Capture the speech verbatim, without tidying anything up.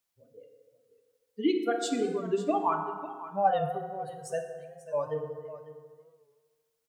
Drygt vart tjugonde barn har en funktionsnedsättning.